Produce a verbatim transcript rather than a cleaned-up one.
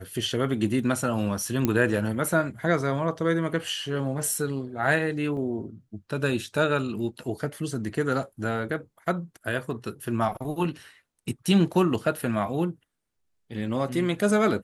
في الشباب الجديد مثلا وممثلين جداد، يعني مثلا حاجه زي مرة الطبيعي دي ما جابش ممثل عالي و- وابتدى يشتغل وبت- وخد فلوس قد كده، لا ده جاب حد هياخد في المعقول. التيم كله خد في المعقول، لان هو تيم مم. من كذا بلد.